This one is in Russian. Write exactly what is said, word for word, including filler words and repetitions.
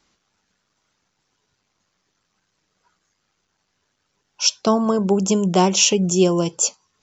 что мы будем дальше делать